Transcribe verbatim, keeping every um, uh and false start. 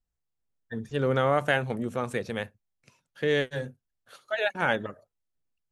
อย่างที่รู้นะว่าแฟนผมอยู่ฝรั่งเศสใช่ไหมคือก็จะถ่ายแบบ